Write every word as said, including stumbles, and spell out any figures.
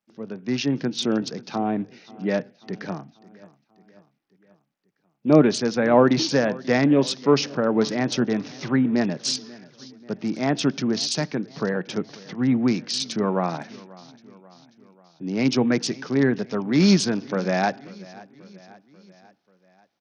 for the vision concerns a time yet to come. Notice, as I already said, Daniel's first prayer was answered in three minutes, but the answer to his second prayer took three weeks to arrive. And the angel makes it clear that the reason for that